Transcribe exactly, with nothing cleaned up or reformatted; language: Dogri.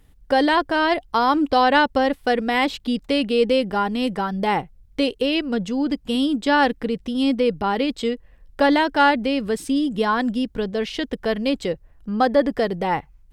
कलाकार आमतौरा पर फरमैश कीते गेदे गाने गांदा ऐ ते एह् मजूद केईं ज्हार कृतियें दे बारे च कलाकार दे वसीह ज्ञान गी प्रदर्शत करने च मदद करदा ऐ।